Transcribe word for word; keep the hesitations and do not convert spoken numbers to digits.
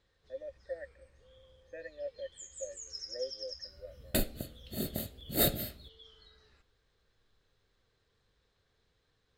I must practice setting up exercises, road work, and whatnot.